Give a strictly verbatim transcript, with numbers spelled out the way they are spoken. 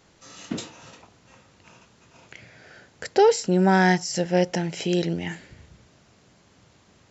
кто снимается в этом фильме